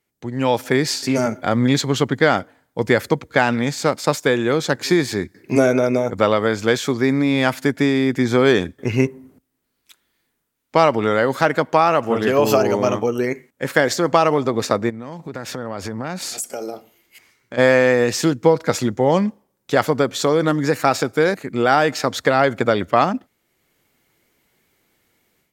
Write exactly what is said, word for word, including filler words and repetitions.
που νιώθεις, ναι. Αν μιλήσω προσωπικά, ότι αυτό που κάνεις σαν σα Στέλιος αξίζει. Ναι, ναι, ναι. Καταλαβαίνεις, δηλαδή σου δίνει αυτή τη, τη ζωή. Mm-hmm. Πάρα πολύ ωραία. Εγώ χάρηκα πάρα πολύ. Και εγώ που... χάρηκα πάρα πολύ. Ευχαριστούμε πάρα πολύ τον Κωνσταντίνο που ήταν σήμερα μαζί μας. Είστε καλά. Ε, Silk Podcast λοιπόν. Και αυτό το επεισόδιο να μην ξεχάσετε. Like, subscribe κτλ.